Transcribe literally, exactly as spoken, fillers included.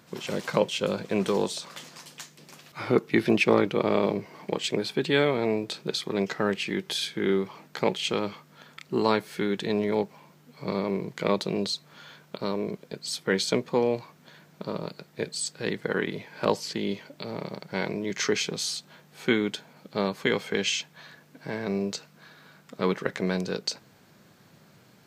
which I culture indoors. I hope you've enjoyed uh, watching this video, and this will encourage you to culture live food in your um, gardens. Um, it's very simple, uh, it's a very healthy uh, and nutritious food uh, for your fish, and I would recommend it.